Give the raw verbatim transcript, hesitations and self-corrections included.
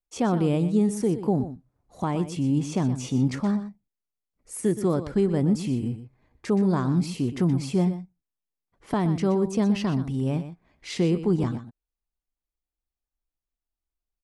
孝廉因岁贡，怀菊向秦川。四座推文举，中郎许仲宣。泛舟江上别，谁不仰？